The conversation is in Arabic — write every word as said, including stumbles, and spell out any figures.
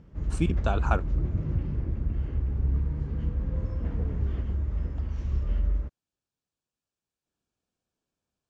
في بتاع الحرب.